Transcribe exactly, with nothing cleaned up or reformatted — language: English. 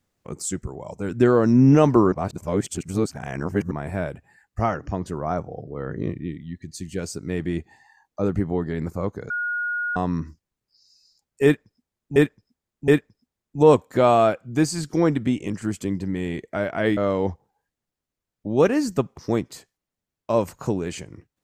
super well. There there are a number of thoughts just kind of in my head prior to Punk's arrival where you, you, you could suggest that maybe other people were getting the focus. Um, it it it look. Uh, this is going to be interesting to me. I, I go, what is the point of Collision?